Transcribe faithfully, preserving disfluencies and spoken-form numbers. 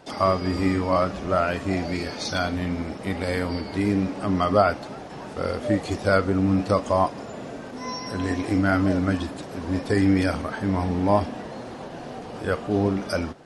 أصحابه وأتباعه بإحسان إلى يوم الدين. أما بعد، ففي كتاب المنتقى للإمام المجد ابن تيمية رحمه الله يقول